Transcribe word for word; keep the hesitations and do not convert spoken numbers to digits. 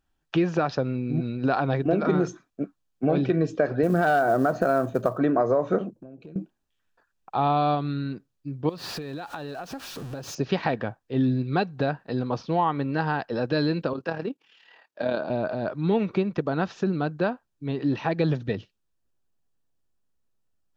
كيز عشان م- لا انا دل... ممكن أنا... نست... قول لي. ممكن نستخدمها مثلا في تقليم أظافر ممكن. أم بص، لا للاسف، بس في حاجه، الماده اللي مصنوعه منها الاداه اللي انت قلتها دي، آه، آه، آه، ممكن تبقى نفس الماده من الحاجه اللي في بالي.